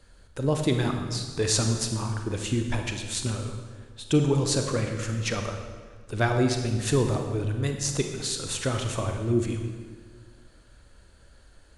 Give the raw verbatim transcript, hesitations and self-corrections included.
The lofty mountains, their summits marked with a few patches of snow, stood well separated from each other, the valleys being filled up with an immense thickness of stratified alluvium.